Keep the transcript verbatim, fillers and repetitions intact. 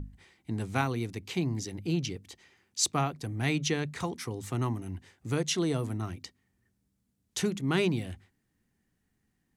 in the Valley of the Kings in Egypt sparked a major cultural phenomenon virtually overnight. Toot Mania